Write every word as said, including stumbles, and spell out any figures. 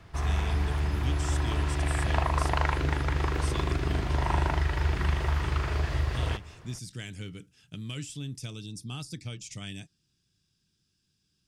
This is Grant Herbert, Emotional Intelligence Master Coach Trainer.